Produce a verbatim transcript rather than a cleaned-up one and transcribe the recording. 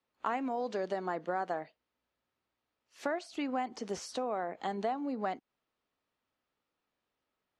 I'm older than my brother. First we went to the store, and then we went